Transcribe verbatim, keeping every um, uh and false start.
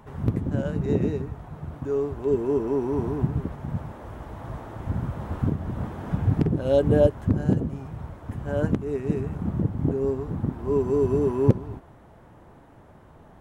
खाए दो अनाथानी खाए दो